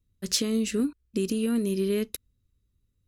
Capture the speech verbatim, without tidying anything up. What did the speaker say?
Ekyenju ririyo nirireetwa